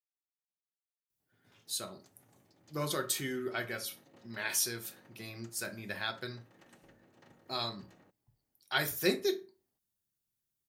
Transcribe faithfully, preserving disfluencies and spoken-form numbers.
So, those are two, I guess, massive games that need to happen. Um, I think that